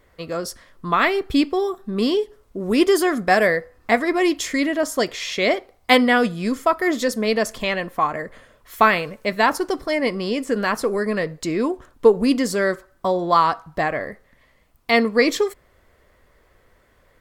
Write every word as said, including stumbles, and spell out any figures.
He goes, my people, me, we deserve better. Everybody treated us like shit, and now you fuckers just made us cannon fodder. Fine, if that's what the planet needs, then that's what we're gonna do, but we deserve a lot better. And Rachel